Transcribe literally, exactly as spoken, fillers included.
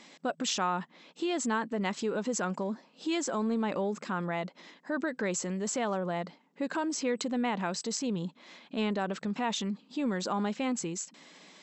But pshaw, he is not the nephew of his uncle. He is only my old comrade, Herbert Grayson, the sailor lad, who comes here to the madhouse to see me, and, out of compassion, humours all my fancies.